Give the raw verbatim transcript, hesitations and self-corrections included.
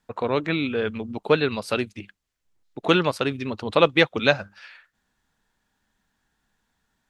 كراجل آه، بكل المصاريف دي، بكل المصاريف دي ما انت مطالب بيها كلها.